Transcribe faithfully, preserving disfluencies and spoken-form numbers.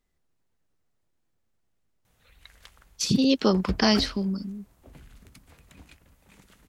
基本不带出门。